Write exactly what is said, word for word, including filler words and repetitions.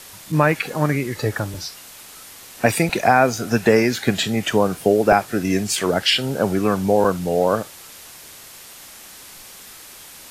Mike, I want to get your take on this. I think as the days continue to unfold after the insurrection and we learn more and more